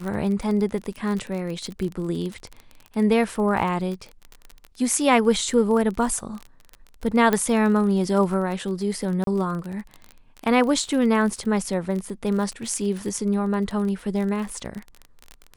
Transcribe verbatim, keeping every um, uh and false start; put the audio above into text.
intended that the contrary should be believed, and therefore added, "You see I wish to avoid a bustle, but now the ceremony is over I shall do so no longer, and I wish to announce to my servants that they must receive the Signor Montoni for their master."